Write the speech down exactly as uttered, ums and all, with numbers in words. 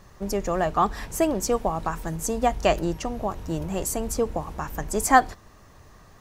今朝早嚟講，升唔超過百分之一嘅，而中國燃氣升超過百分之七。